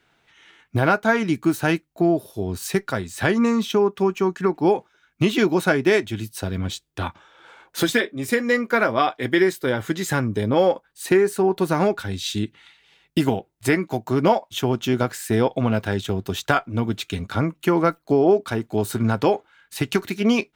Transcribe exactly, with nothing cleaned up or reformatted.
七大陸最高峰世界最年少登頂記録をにじゅうごさいで樹立されました。そしてにせんねんからはエベレストや富士山での清掃登山を開始。以後、全国の小中学生を主な対象とした野口県環境学校を開校するなど、積極的に